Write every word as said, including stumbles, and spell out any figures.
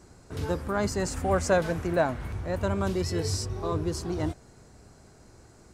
The price is four seventy lang. Ito naman, this is obviously an